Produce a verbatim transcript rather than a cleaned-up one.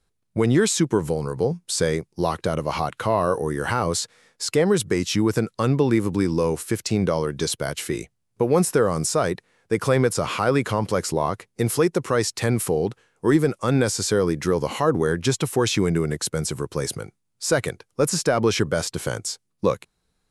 When you're super vulnerable, say locked out of a hot car or your house, scammers bait you with an unbelievably low fifteen dollar dispatch fee. But once they're on site, they claim it's a highly complex lock, inflate the price tenfold, or even unnecessarily drill the hardware just to force you into an expensive replacement. Second, let's establish your best defense. Look,